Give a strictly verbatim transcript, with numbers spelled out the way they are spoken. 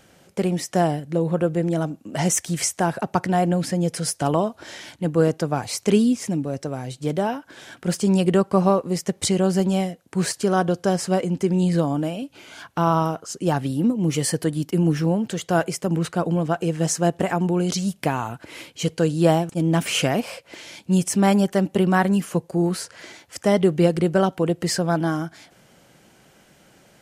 kterým jste dlouhodobě měla hezký vztah a pak najednou se něco stalo, nebo je to váš strýc, nebo je to váš děda, prostě někdo, koho vy jste přirozeně pustila do té své intimní zóny a já vím, může se to dít i mužům, což ta Istanbulská úmluva i ve své preambuli říká, že to je na všech, nicméně ten primární fokus v té době, kdy byla podepisovaná,